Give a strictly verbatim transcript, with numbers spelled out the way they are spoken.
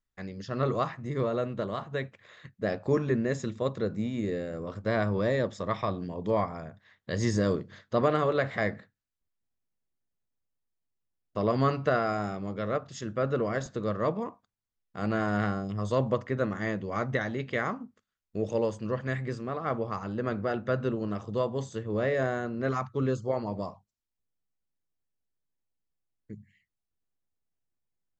يعني مش أنا لوحدي ولا أنت لوحدك، ده كل الناس الفترة دي آه، واخداها هواية بصراحة. الموضوع آه، لذيذ أوي. طب أنا هقول لك حاجة، طالما أنت ما جربتش البادل وعايز تجربها، أنا هظبط كده ميعاد وأعدي عليك يا عم، وخلاص نروح نحجز ملعب وهعلمك بقى البادل وناخدوها بص هواية نلعب كل أسبوع مع بعض.